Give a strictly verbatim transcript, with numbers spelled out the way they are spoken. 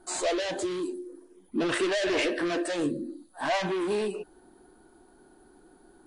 الصلاة من خلال حكمتين. هذه